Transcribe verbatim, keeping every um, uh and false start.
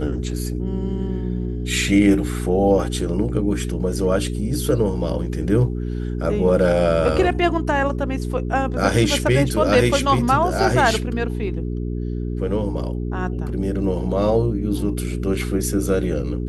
assim. Hum. Cheiro forte, ela nunca gostou, mas eu acho que isso é normal, entendeu? Agora, eu queria perguntar a ela também se foi. Ah, a respeito, a respeito, foi normal ou cesárea o primeiro filho? Foi normal. Ah, tá. O primeiro normal e os outros dois foi cesariana.